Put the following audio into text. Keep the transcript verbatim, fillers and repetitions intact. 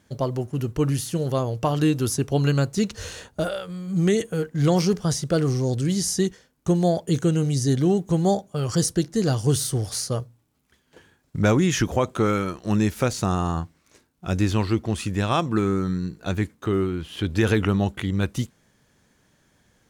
On parle beaucoup de pollution, on va en parler de ces problématiques. Euh, mais euh, l'enjeu principal aujourd'hui, c'est comment économiser l'eau, comment euh, respecter la ressource. Bah oui, je crois qu'on est face à, un, à des enjeux considérables euh, avec euh, ce dérèglement climatique